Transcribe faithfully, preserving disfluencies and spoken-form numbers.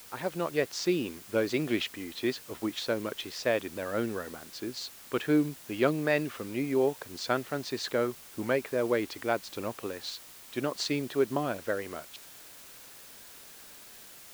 I have not yet seen those English beauties of which so much is said in their own romances, but whom the young men from New York and San Francisco who make their way to Gladstonopolis do not seem to admire very much.